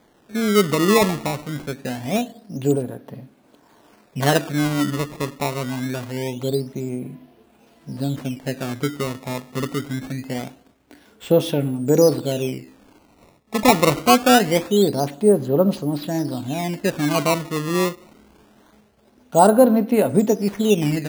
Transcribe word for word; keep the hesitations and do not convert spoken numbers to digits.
ये दलिया में शासन से क्या है जुड़े रहते हैं। भारत में निरक्षरता का मामला हो, गरीबी, जनसंख्या का अधिक अर्थात बढ़ती जनसंख्या, शोषण, बेरोजगारी तथा भ्रष्टाचार जैसी राष्ट्रीय ज्वलंत समस्याएं जो हैं उनके समाधान के लिए कारगर नीति अभी तक इसलिए नहीं